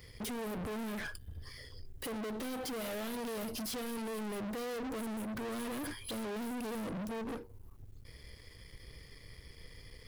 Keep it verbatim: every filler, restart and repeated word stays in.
Juu ya duara, pembe tatu ya rangi ya kijani imebebwa na duara ya rangi ya bluu.